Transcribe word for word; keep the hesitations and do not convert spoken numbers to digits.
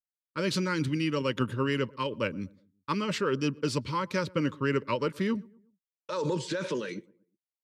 I think sometimes we need a, like a creative outlet. And I'm not sure, has a podcast been a creative outlet for you? Oh, most definitely.